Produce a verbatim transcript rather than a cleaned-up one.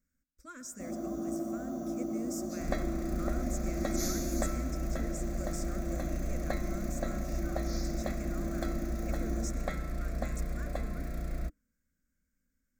Plus, there's always fun kid news swag. Moms, dads, guardians, and teachers. Go to starkville media dot com slash shop to check it all out. If you're listening on a podcast platform,